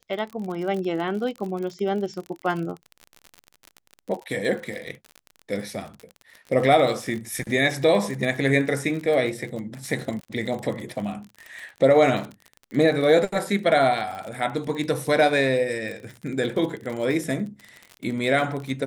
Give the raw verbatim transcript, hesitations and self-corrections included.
era como iban llegando y cómo los iban desocupando. Ok, ok. Interesante. Pero claro, si, si tienes dos y tienes que elegir entre cinco, ahí se, com- se complica un poquito más. Pero bueno, mira, te doy otra así para dejarte un poquito fuera de, del hook, como dicen, y mira un poquito